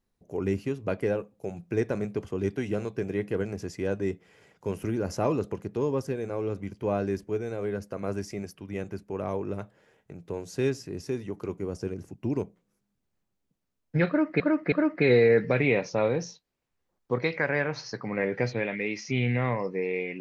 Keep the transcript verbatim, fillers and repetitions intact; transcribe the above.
colegios va a quedar completamente obsoleto y ya no tendría que haber necesidad de construir las aulas, porque todo va a ser en aulas virtuales, pueden haber hasta más de cien estudiantes por aula, entonces ese yo creo que va a ser el futuro. Yo creo que, creo que, creo que varía, ¿sabes? Porque hay carreras, o sea, como en el caso de la medicina o de